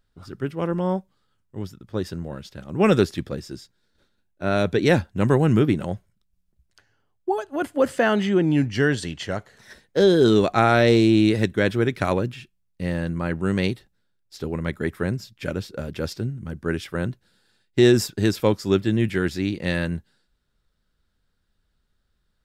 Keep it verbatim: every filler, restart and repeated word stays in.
Was it Bridgewater Mall? Or was it the place in Morristown? One of those two places. Uh, but yeah, number one movie, Noel. What what what found you in New Jersey, Chuck? Oh, I had graduated college, and my roommate, still one of my great friends, Justin, uh, Justin, my British friend, his his folks lived in New Jersey, and